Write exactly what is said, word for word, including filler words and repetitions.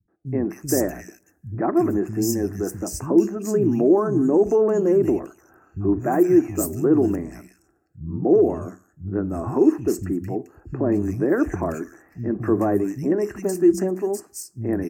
Instead, government is seen as the supposedly more noble enabler who values the little man more than the host of people playing their part in providing inexpensive pencils and